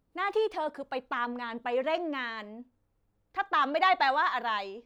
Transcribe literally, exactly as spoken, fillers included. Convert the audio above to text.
หน้าที่เธอคือไปตามงานไปเร่งงานถ้าตามไม่ได้แปลว่าอะไร